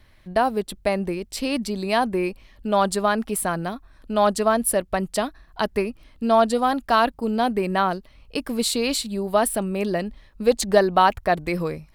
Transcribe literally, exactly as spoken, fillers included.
ਹਰਿਆਣਾ ਵਿੱਚ ਪੈਂਦੇ ਛੇ ਜ਼ਿਲ੍ਹਿਆਂ ਦੇ ਨੌਜਵਾਨ ਕਿਸਾਨਾਂ, ਨੌਜਵਾਨ ਸਰਪੰਚਾਂ ਅਤੇ ਨੌਜਵਾਨ ਕਾਰਕੁੰਨਾਂ ਦੇ ਨਾਲ ਇੱਕ ਵਿਸ਼ੇਸ਼ ਯੁਵਾ ਸੰਮੇਲਨ ਵਿੱਚ ਗੱਲਬਾਤ ਕਰਦੇ ਹੋਏ